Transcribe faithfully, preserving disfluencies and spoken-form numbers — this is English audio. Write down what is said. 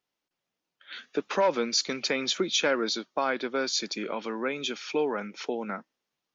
The province contains rich areas of biodiversity of a range of flora and fauna.